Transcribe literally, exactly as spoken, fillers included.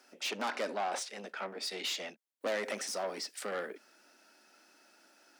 should not get lost in the conversation. Larry, thanks as always for